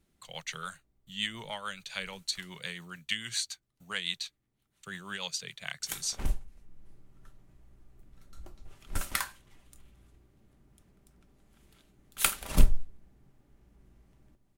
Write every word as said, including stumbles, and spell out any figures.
culture, you are entitled to a reduced rate for your real estate taxes.